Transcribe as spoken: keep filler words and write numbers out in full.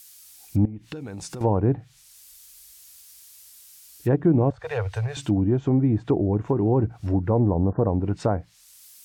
Nyt det mens det varer. Jeg kunne ha skrevet en historie som viste år for år hvordan landet forandret seg.